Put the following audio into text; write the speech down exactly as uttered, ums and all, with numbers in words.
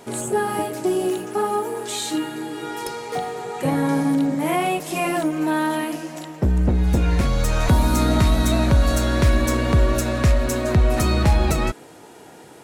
It's like the ocean, gonna make you mine.